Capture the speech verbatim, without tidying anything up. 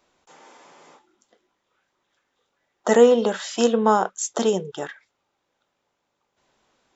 трейлер фильма стрингер